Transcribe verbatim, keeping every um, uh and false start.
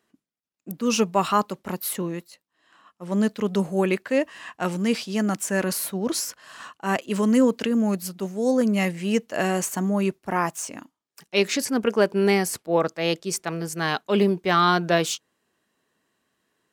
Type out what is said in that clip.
дуже багато працюють. Вони трудоголіки, в них є на це ресурс, і вони отримують задоволення від самої праці. А якщо це, наприклад, не спорт, а якісь там, не знаю, олімпіада,